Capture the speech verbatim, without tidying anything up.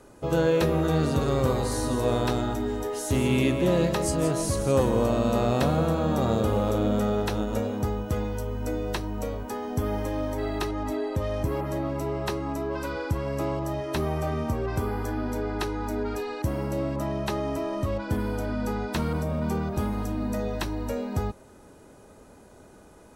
Та й не зросла, сідеться сховала.